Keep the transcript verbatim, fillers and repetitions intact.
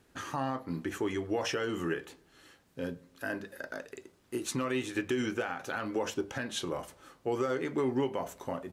harden before you wash over it, uh, and uh, it's not easy to do that and wash the pencil off, although it will rub off quite